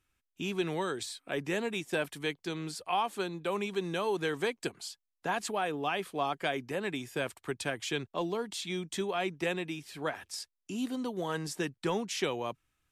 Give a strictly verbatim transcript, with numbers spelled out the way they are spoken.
Even worse, identity theft victims often don't even know they're victims. That's why LifeLock Identity Theft Protection alerts you to identity threats, even the ones that don't show up